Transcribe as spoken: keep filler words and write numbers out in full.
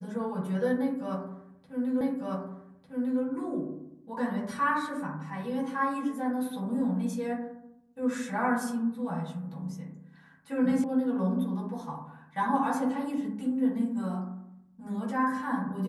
的时候，我觉得那个就是那个那个就是那个鹿，我感觉他是反派，因为他一直在那怂恿那些就是十二星座还是什么东西，就是那些说那个龙族的不好，然后而且他一直盯着那个哪吒看，我就